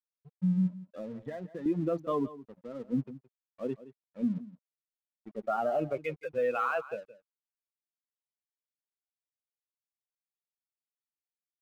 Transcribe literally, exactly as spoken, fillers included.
يعني كان سليم ده الدولة انت عارف كانت على قلبك انت زي العسل.